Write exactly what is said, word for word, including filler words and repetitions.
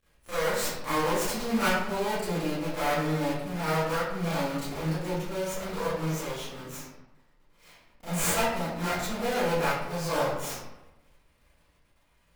First, always to do mindful duty regarding making our work known to individuals and organizations. And second, not to worry about results.